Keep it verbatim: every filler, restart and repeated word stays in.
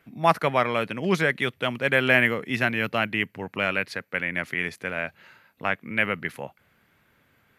matkan varrella löytynyt uusiakin juttuja, mutta edelleen niin isäni jotain Deep Purplea ja Led Zeppelinia fiilistelee like never before.